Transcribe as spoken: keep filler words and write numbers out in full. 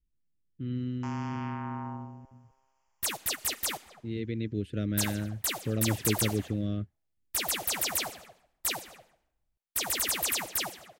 हम्म, ये भी नहीं पूछ रहा मैं, थोड़ा मुश्किल सा पूछूंगा।